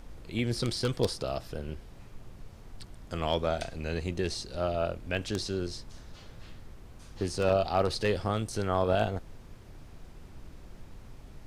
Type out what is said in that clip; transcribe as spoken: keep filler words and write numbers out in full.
even some simple stuff and and all that. And then he just uh, mentions his his uh, out-of-state hunts and all that.